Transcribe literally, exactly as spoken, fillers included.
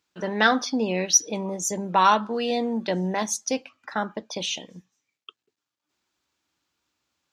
The Mountaineers in the Zimbabwean domestic competition.